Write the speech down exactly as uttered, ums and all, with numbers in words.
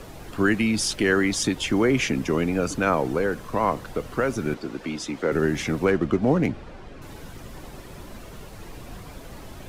Pretty scary situation. Joining us now, Laird Crock, the president of the B C Federation of Labour. Good morning.